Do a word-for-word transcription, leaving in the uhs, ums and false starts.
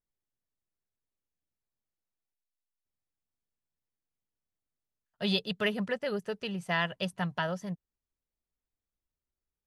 Oye, y por ejemplo, ¿te gusta utilizar estampados en...